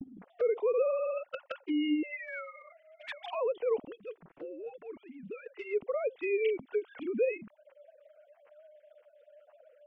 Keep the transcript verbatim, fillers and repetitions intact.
людей.